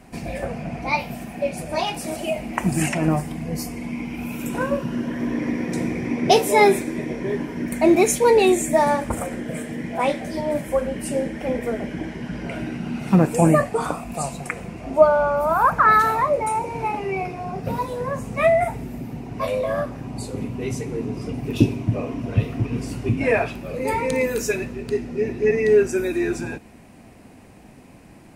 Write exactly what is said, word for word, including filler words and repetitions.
Daddy, there's plants in here. Mm-hmm, I know. It says, and this one is the Viking forty-two convertible. one hundred twenty thousand. Whoa! So basically, this is a fishing boat, right? It's a big yeah, boat. It, it is, and it, it, it, it is, and it isn't.